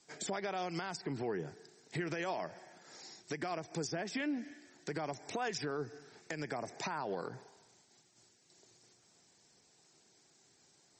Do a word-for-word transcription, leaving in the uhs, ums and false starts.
So I got to unmask them for you. Here they are. The God of possession, the God of pleasure, and the God of power.